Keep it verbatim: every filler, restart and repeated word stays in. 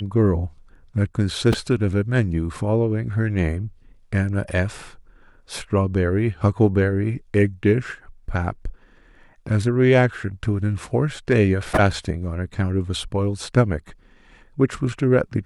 girl that consisted of a menu following her name, Anna F., strawberry, huckleberry, egg dish, pap, as a reaction to an enforced day of fasting on account of a spoiled stomach, which was directly